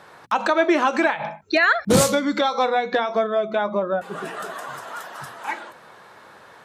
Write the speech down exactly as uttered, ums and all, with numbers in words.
आपका बेबी हग रहा है क्या? मेरा बेबी क्या कर रहा है क्या कर रहा है क्या कर रहा है